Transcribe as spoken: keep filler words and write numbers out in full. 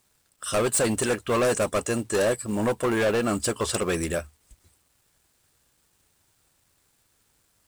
Jabetza intelektuala eta patenteak monopolioaren antzeko zerbait dira.